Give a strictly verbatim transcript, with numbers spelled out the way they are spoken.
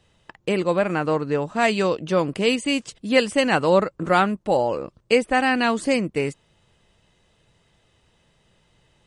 El gobernador de Ohio, John Kasich, y el senador Rand Paul estarán ausentes.